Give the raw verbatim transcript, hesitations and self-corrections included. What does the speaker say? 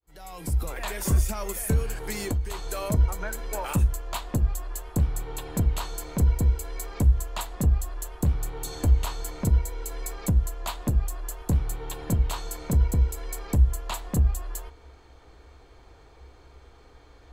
Dogs go. I guess it's how it feel to be a big dog. I'm at the ball.